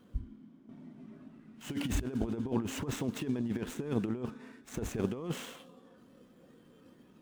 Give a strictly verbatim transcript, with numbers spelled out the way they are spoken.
Ceux qui célèbrent d'abord le soixantième anniversaire de leur sacerdoce,